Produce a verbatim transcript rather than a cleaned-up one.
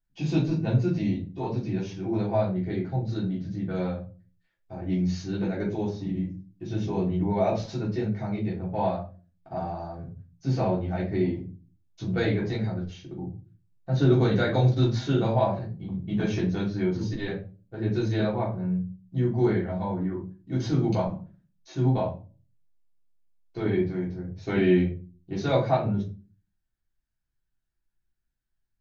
就是自能自己做自己的食物的话，你可以控制你自己的啊、饮食的那个作息，就是说你如果要吃的健康一点的话，啊、至少你还可以准备一个健康的食物。但是如果你在公司吃的话，你你的选择只有这些，而且这些的话可能又贵，然后又又吃不饱，吃不饱。对对对，所以也是要看。